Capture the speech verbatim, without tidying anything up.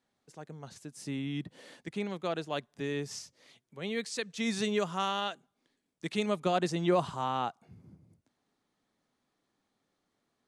It's like a mustard seed. The kingdom of God is like this. When you accept Jesus in your heart, the kingdom of God is in your heart.